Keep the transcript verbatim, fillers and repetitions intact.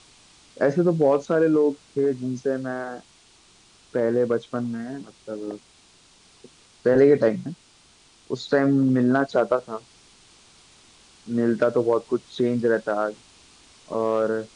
ऐसे तो बहुत सारे लोग थे जिनसे मैं पहले बचपन में, मतलब पहले के टाइम में, उस टाइम मिलना चाहता था। मिलता तो बहुत कुछ चेंज रहता आज। और